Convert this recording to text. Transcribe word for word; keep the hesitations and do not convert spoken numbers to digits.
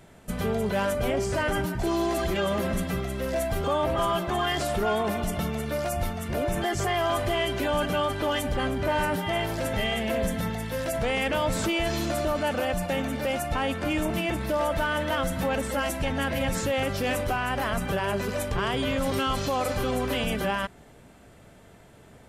Pura es tuyo como nuestro, un deseo que yo noto en tanta gente, pero siento de repente hay que unir toda la fuerza, que nadie se eche para atrás, hay una oportunidad.